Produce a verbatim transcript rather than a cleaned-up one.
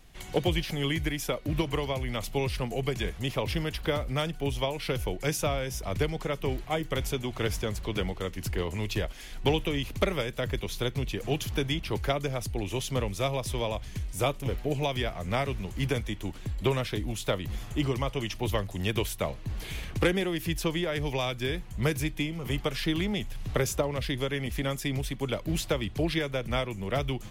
Opoziční lídri sa udobrovali na spoločnom obede. Michal Šimečka naň pozval šéfov es a es a demokratov aj predsedu kresťansko-demokratického hnutia. Bolo to ich prvé takéto stretnutie odvtedy, čo ká dé há spolu so Smerom zahlasovala za dve pohlavia a národnú identitu do našej ústavy. Igor Matovič pozvánku nedostal. Premiérovi Ficovi a jeho vláde medzi tým vyprší limit. Pre stav našich verejných financií musí podľa ústavy požiadať Národnú radu